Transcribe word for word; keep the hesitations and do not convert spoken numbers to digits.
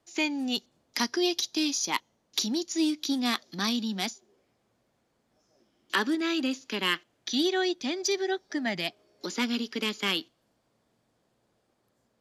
線に各駅停車、君津行きが参ります。危ないですから、黄色い点字ブロックまでお下がりください。